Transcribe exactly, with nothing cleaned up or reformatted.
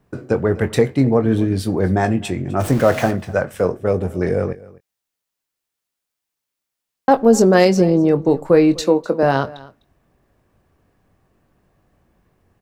that we're protecting, what it is that we're managing. And I think I came to that relatively early. That was amazing in your book where you talk about